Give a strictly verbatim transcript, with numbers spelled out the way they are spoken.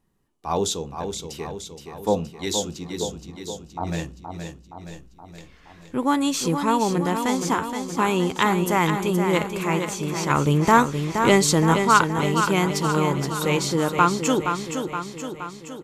保守保守保守，奉耶稣基督的名，阿们阿们阿们阿们。如果你喜欢我们的分享，欢迎按赞、订阅、开启小铃铛。愿神的话每一天成为我们随时的帮助。